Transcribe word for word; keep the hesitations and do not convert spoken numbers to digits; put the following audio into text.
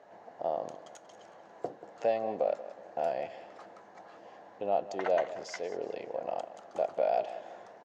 um, thing, but I did not do that because they really were not that bad.